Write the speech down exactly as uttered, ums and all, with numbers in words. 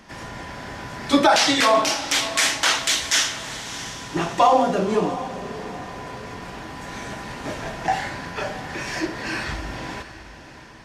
Tu tá aqui, ó, na palma da minha mão.